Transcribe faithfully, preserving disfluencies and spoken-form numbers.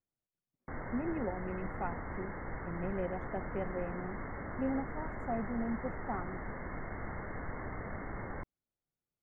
Negli uomini, infatti, e nelle realtà terrene, vi è una forza ed una importanza